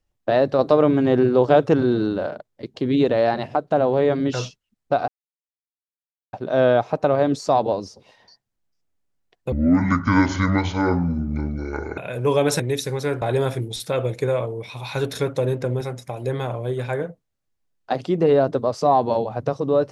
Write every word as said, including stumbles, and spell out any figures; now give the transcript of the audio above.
فهي تعتبر من اللغات ال- الكبيرة يعني، حتى لو هي طب مش آه، حتى لو هي مش صعبة قصدي. بيقول لي كده في مثلا. لغة مثلا نفسك مثلا تتعلمها في المستقبل كده، أو ح- حاطط خطة إن أنت مثلا تتعلمها أو أي حاجة؟ أكيد هي هتبقى صعبة وهتاخد وقت